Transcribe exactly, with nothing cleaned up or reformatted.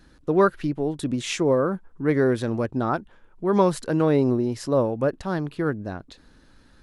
The work people, to be sure, riggers and what not, were most annoyingly slow, but time cured that.